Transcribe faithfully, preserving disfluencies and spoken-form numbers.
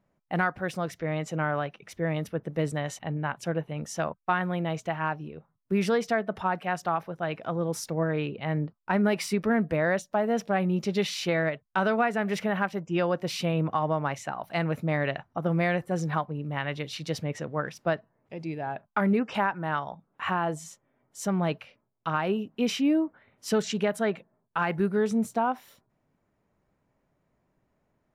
and our personal experience and our like experience with the business and that sort of thing. So finally, nice to have you. We usually start the podcast off with like a little story, and I'm like super embarrassed by this, but I need to just share it. Otherwise, I'm just going to have to deal with the shame all by myself and with Meredith. Although Meredith doesn't help me manage it. She just makes it worse, but I do that. Our new cat Mel has some like eye issue. So she gets like eye boogers and stuff.